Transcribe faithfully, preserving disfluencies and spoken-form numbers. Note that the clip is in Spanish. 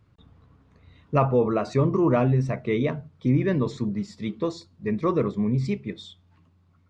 La población rural es aquella que vive en los subdistritos dentro de los municipios.